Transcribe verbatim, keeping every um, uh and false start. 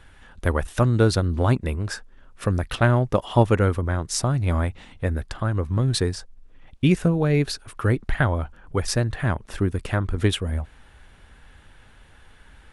There were thunders and lightnings from the cloud that hovered over Mount Sinai in the time of Moses. Ether waves of great power were sent out through the camp of Israel.